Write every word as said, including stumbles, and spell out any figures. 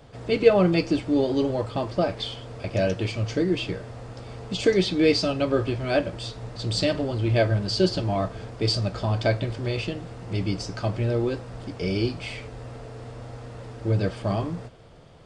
Maybe I want to make this rule a little more complex. I can add additional triggers here. These triggers can be based on a number of different items. Some sample ones we have here in the system are based on the contact information. Maybe it's the company they're with, the age, where they're from,